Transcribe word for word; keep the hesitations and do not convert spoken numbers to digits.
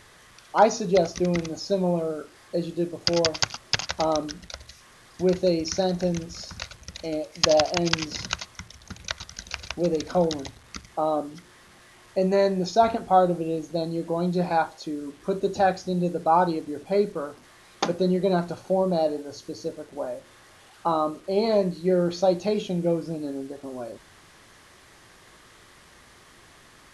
I suggest doing the similar as you did before, um, with a sentence that ends with a colon. Um, and then the second part of it is then you're going to have to put the text into the body of your paper, but then you're going to have to format it a specific way. Um, and your citation goes in in a different way.